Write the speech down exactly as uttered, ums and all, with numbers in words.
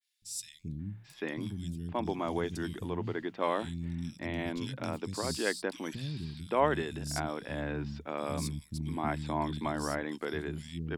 sing, fumble my way through a little bit of guitar, and uh, the project definitely started out as um, my songs, my writing, but it is